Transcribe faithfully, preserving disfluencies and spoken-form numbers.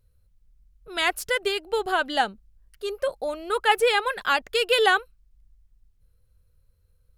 ম্যাচটা দেখবো ভাবলাম, কিন্তু অন্য কাজে এমন আটকে গেলাম!